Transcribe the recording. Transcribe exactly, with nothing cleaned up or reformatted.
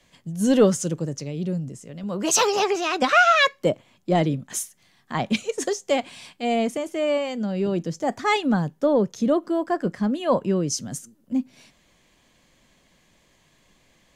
ズルをする子たちがいるんですよね。もうぐしゃぐしゃぐしゃってあーってやります。はい、そして、えー、先生の用意としてはタイマーと記録を書く紙を用意しますね。